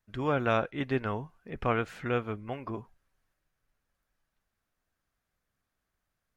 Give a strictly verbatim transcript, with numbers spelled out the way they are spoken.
Douala Edenno et par le fleuve Mongo.